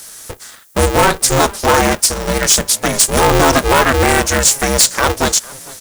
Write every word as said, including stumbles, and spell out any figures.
We want to apply it to the leadership space. We all know that water managers face complex